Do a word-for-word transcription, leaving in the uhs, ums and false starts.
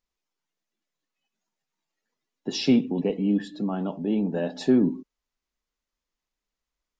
The sheep will get used to my not being there too.